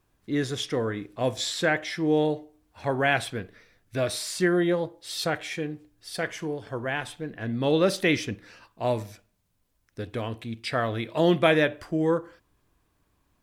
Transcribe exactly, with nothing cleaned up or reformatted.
is a story of sexual harassment. The serial section, sexual harassment and molestation of the donkey Charlie, owned by that poor